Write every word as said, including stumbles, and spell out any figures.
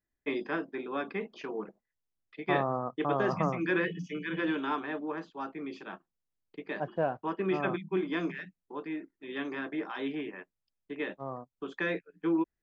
यही था, दिलवा के चोर। ठीक है। हाँ ये पता है हाँ इसकी हाँ। सिंगर है, सिंगर का जो नाम है वो है स्वाति मिश्रा। ठीक है। अच्छा। स्वाति मिश्रा हाँ बिल्कुल यंग है, बहुत ही यंग है, अभी आई ही है। ठीक है। हाँ तो उसका एक- जो